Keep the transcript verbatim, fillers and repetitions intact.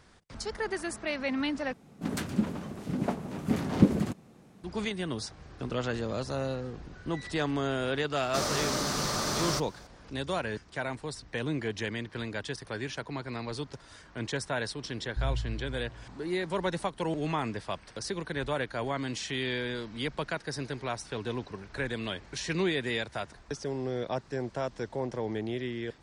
Ce credeți despre evenimentele? Cu cuvinte nu pentru așa ceva. Asta nu putem reda. Asta e, e un joc. Ne doare. Chiar am fost pe lângă gemeni, pe lângă aceste clădiri și acum când am văzut în ce stare sunt și în ce hal și în genere, e vorba de factorul uman, de fapt. Sigur că ne doare ca oameni și e păcat că se întâmplă astfel de lucruri, credem noi. Și nu e de iertat. Este un atentat contra omenirii.